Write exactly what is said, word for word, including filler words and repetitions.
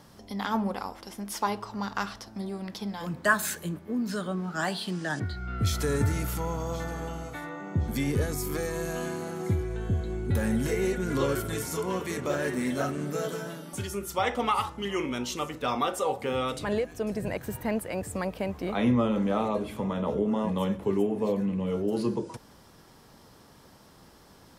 in Armut auf. Das sind zwei Komma acht Millionen Kinder. Und das in unserem reichen Land. Stell dir vor, wie es wäre, dein Leben läuft nicht so wie bei den anderen. Zu diesen zwei Komma acht Millionen Menschen habe ich damals auch gehört. Man lebt so mit diesen Existenzängsten, man kennt die. Einmal im Jahr habe ich von meiner Oma einen neuen Pullover und eine neue Hose bekommen.